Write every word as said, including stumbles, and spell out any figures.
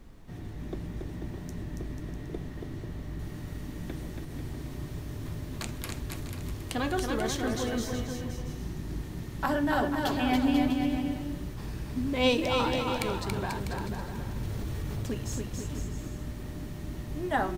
Can I go to the restroom, please? I don't know. I don't know. Can he? May I go to the bathroom? Please, please. No.